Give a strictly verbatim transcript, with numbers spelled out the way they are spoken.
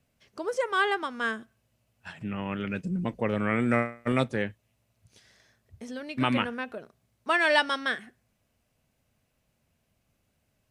¿Cómo se llamaba la mamá? Ay, no, la neta no me acuerdo, no lo no, no, noté. Es lo único mamá. que no me acuerdo. Bueno, la mamá.